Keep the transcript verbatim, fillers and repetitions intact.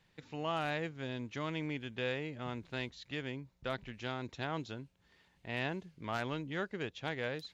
Live, and joining me today on Thanksgiving, Doctor John Townsend and Milan Yurkovich. Hi, guys.